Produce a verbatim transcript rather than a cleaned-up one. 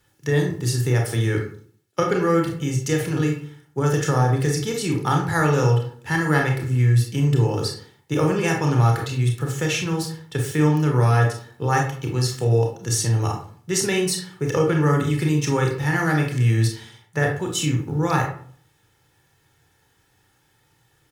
then this is the app for you. OpenRoad is definitely worth a try because it gives you unparalleled panoramic views indoors, the only app on the market to use professionals to film the rides like it was for the cinema. This means with OpenRoad you can enjoy panoramic views that puts you right